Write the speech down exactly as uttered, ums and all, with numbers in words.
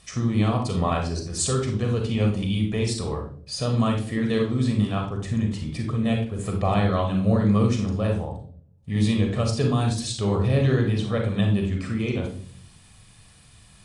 truly optimizes the searchability of the eBay store. Some might fear they're losing an opportunity to connect with the buyer on a more emotional level. Using a customized store header, it is recommended you create a